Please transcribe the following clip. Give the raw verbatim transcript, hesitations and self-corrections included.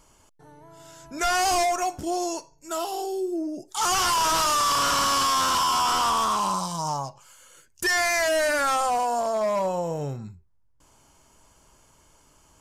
No, don't pull. No. Ah! Damn.